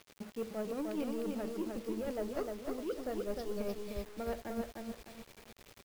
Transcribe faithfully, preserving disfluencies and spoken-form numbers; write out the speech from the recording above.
के पदों के लिए भर्ती प्रक्रिया लगभग पूरी कर रखी है, मगर